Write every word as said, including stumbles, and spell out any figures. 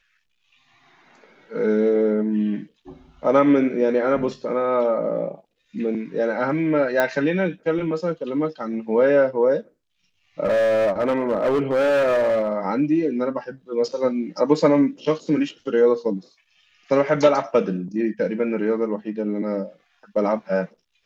أم، انا من يعني انا بص انا من يعني اهم يعني خلينا نتكلم مثلا اكلمك عن هوايه هوايه آه، انا م- اول هوايه عندي ان انا بحب مثلا ابص انا شخص ماليش في الرياضه خالص. بس انا بحب العب بادل، دي تقريبا الرياضه الوحيده اللي انا بحب العبها.